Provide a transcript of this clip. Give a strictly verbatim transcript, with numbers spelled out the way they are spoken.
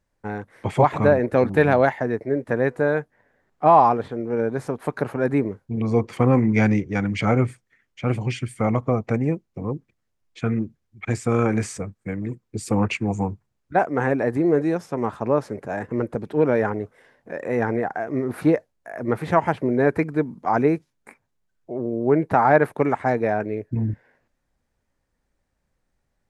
آه، واحدة بفكر. انت قلت لها واحد اتنين تلاتة. اه علشان لسه بتفكر في القديمة. بالظبط، فانا يعني يعني مش عارف مش عارف اخش في علاقه تانية، تمام، عشان بحس ان انا لسه فاهمني، لسه ما عادش موف اون. لا ما هي القديمة دي اصلا، ما خلاص انت ما انت بتقول يعني. يعني في ما فيش اوحش من انها تكذب عليك وانت عارف كل حاجة يعني.